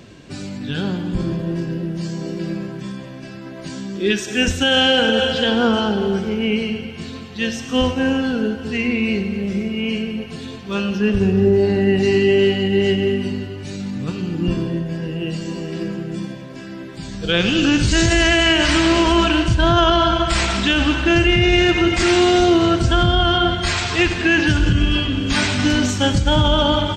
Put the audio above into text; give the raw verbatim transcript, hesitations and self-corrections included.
इश्क सच्चाई जिसको मिलती नहीं मंजिलें मंजिलें, रंग थे नूर था जब करीब तू था, एक जन्नत सा था